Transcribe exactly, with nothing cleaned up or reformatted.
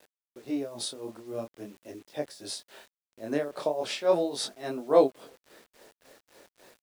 but he also grew up in, in Texas, and they're called Shovels and Rope.